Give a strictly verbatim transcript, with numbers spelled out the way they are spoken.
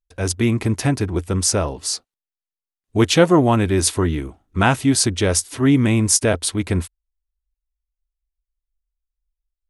as being contented with themselves. Whichever one it is for you, Matthew suggests three main steps we can